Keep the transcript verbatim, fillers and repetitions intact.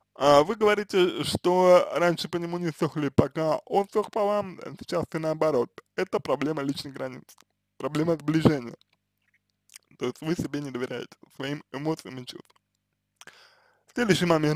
А, вы говорите, что раньше по нему не сохли, пока он сох по вам, сейчас и наоборот. Это проблема личных границ, проблема сближения. То есть вы себе не доверяете, своим эмоциям и чувствам. Следующий момент.